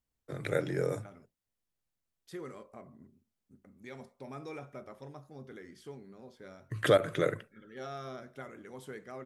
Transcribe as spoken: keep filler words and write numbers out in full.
en realidad. Claro. Sí, bueno, am, digamos, tomando las plataformas como Televisión, ¿no? O sea, Claro, claro. en realidad, claro, el negocio de cable